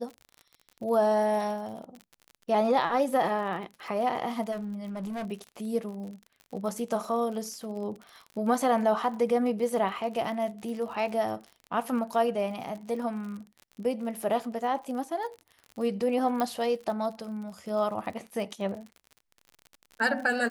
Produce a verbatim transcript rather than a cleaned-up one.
ده، و يعني لأ عايزة أ حياة أهدى من المدينة بكتير و وبسيطة خالص و ومثلًا لو حد جنبي بيزرع حاجة أنا أدّي له حاجة عارفة المقايضة يعني أدّي لهم بيض من الفراخ بتاعتي مثلًا، ويدّوني هُم شوية طماطم وخيار وحاجات زي كده. عارفة أنا